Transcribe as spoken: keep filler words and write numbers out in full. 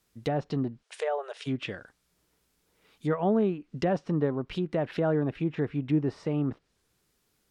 destined to fail in the future. You're only destined to repeat that failure in the future if you do the same